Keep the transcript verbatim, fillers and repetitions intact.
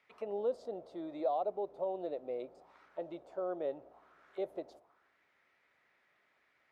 You can listen to the audible tone that it makes and determine if it's